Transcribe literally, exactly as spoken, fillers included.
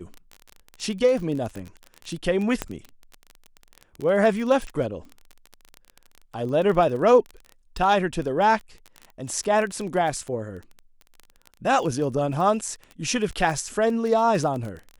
She gave me nothing. She came with me. Where have you left Gretel? I led her by the rope, tied her to the rack, and scattered some grass for her. That was ill done, Hans. You should have cast friendly eyes on her.